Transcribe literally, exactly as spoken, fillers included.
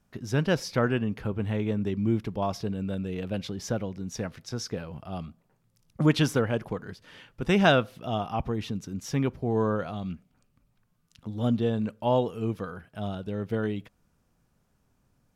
Zendesk started in Copenhagen, they moved to Boston, and then they eventually settled in San Francisco, um, which is their headquarters. But they have uh, operations in Singapore, um, London, all over. Uh, they're a very